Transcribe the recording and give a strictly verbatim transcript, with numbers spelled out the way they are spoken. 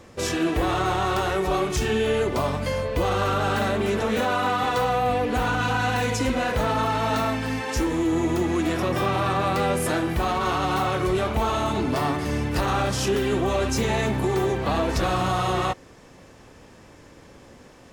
是万王之王，万民都要来敬拜他。主耶和华散发荣耀光芒，他是我坚固保障。